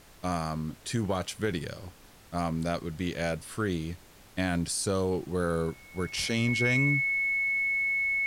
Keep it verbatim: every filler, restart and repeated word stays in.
um, to watch video. Um, that would be ad free. And so we're we're changing